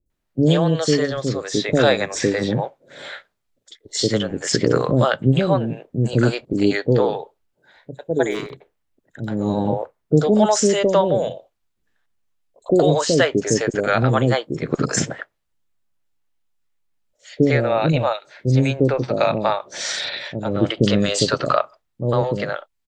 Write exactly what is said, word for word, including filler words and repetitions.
日本の政治もそうですし、海外の政治もしてるんですけど、まあ、日本に限って言うと、やっぱり、あの、どこの政党も候補したいっていう政党があまりないっていうことですね。っていうのは、今、自民党とか、まあ、あの、立憲民主党とか、まあ、大きな